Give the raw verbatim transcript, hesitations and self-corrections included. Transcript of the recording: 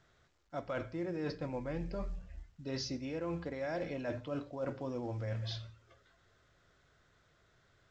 A partir de este momento, decidieron crear el actual Cuerpo de Bomberos.